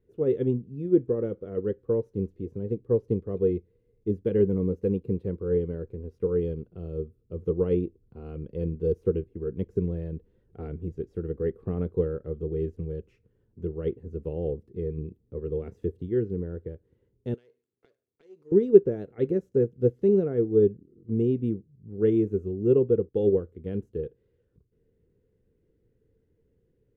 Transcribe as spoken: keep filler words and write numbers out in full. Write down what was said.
That's why, I mean, you had brought up uh, Rick Perlstein's piece, and I think Perlstein probably is better than almost any contemporary American historian of, of the right um, and the sort of, he wrote Nixonland. Um, he's a, sort of a great chronicler of the ways in which the right has evolved in over the last fifty years in America. And I, I agree with that. I guess the, the thing that I would maybe raise as a little bit of bulwark against it